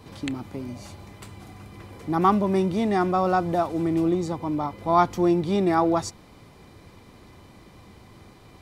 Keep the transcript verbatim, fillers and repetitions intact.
kimapenzi. Na mambo mengine ambayo labda umeniuliza kwamba kwa watu wengine au